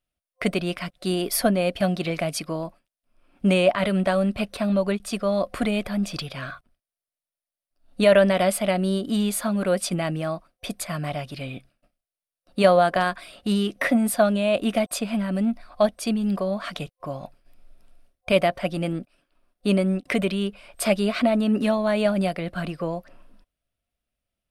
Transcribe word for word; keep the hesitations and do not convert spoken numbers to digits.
그들이 각기 손에 병기를 가지고 내 아름다운 백향목을 찍어 불에 던지리라. 여러 나라 사람이 이 성으로 지나며 피차 말하기를 여호와가 이 큰 성에 이같이 행함은 어찌 민고 하겠고, 대답하기는 이는 그들이 자기 하나님 여호와의 언약을 버리고